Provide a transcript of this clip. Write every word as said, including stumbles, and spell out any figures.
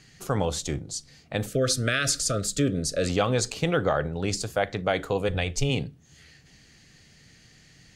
for most students and force masks on students as young as kindergarten least affected by COVID nineteen.